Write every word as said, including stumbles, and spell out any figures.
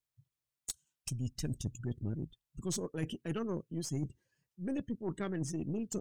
to be tempted to get married. Because, like, I don't know, you said, many people come and say, Milton,